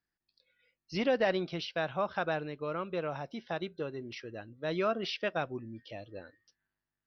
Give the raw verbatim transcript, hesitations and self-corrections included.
زیرا در این کشورها خبرنگاران به راحتی فریب داده می‌شدند و یا رشوه قبول می‌کردند.